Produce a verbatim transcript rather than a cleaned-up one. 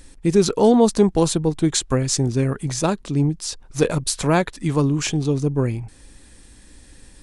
it is almost impossible to express in their exact limits the abstract evolutions of the brain.